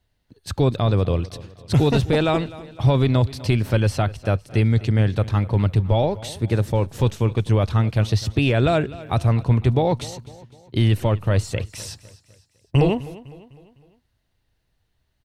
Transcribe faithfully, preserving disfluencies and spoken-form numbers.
Skåd- ja, det var dåligt. Skådespelaren har vid något tillfälle sagt att det är mycket möjligt att han kommer tillbaks, vilket har folk, fått folk att tro att han kanske spelar, att han kommer tillbaks i Far Cry sex. Mm. Och